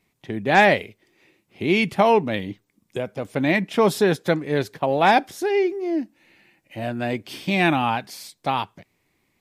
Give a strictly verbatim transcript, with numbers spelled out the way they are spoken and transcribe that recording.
today. He told me that the financial system is collapsing and they cannot stop it.